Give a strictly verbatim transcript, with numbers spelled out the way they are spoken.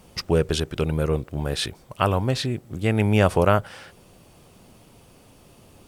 που έπαιζε επί των ημερών του Μέση. Αλλά ο Μέση βγαίνει μία φορά